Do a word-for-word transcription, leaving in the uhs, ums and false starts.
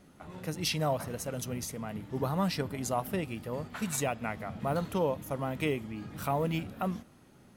کەس ئیشی ناوەستێ لەسەر ئەنجومەنی سلێمانی و بە هەمان شێوە کە ئیزافەیەکەیتەوە هیچ زیاد ناکە مادەم تۆ فەرمانگەیەک بی خاوەنی ئەم